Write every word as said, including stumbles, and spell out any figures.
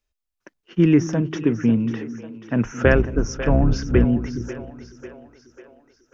He listened to the wind, and felt the stones beneath his feet.